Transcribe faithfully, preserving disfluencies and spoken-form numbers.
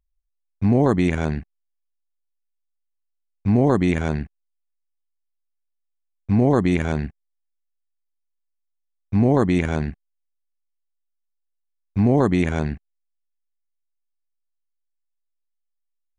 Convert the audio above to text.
Morbihan. Morbihan. Morbihan. Morbihan. Morbihan.